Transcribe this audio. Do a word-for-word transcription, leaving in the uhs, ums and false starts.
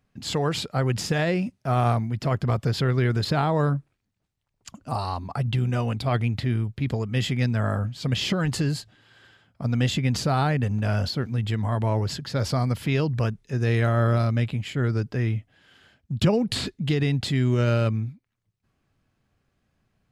source, I would say. Um, we talked about this earlier this hour. Um, I do know in talking to people at Michigan, there are some assurances on the Michigan side, and uh, certainly Jim Harbaugh with success on the field, but they are uh, making sure that they don't get into um,